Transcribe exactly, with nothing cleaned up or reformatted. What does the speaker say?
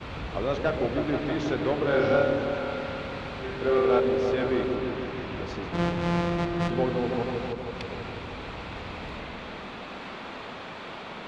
Ali znaš kako, u Bibliji piše, dobra je žena, treba vrati sebi, da se Bog da